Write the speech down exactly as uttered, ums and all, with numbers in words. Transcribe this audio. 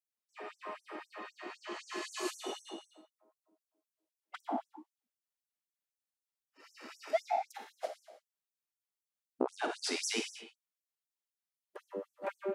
That was easy.